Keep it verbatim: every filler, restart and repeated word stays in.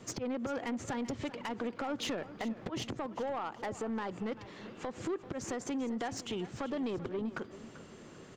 sustainable and scientific agriculture and pushed for Goa as a magnet for food processing industry for the neighboring